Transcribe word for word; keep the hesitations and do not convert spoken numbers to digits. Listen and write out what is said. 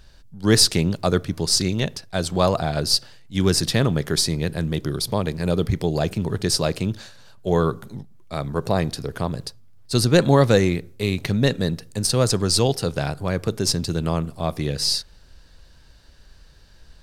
risking other people seeing it, as well as you as a channel maker seeing it and maybe responding, and other people liking or disliking or um, replying to their comment. So it's a bit more of a, a commitment. And so as a result of that, why I put this into the non-obvious